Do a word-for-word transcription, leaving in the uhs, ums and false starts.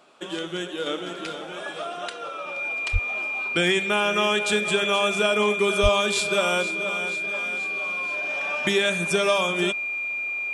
به این معنا که جنازه رو گذاشتن بی احترامی